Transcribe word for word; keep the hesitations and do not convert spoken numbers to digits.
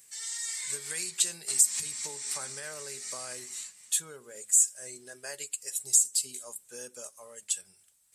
The region is peopled primarily by Tuaregs, a nomadic ethnicity of Berber origin.